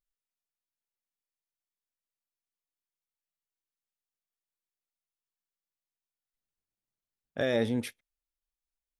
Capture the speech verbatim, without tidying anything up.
É, a gente